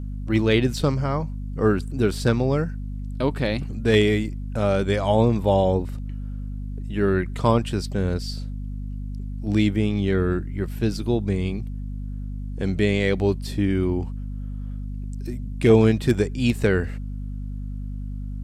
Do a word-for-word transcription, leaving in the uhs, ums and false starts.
related somehow, or they're similar. Okay. They uh, they all involve your consciousness leaving your your physical being and being able to go into the ether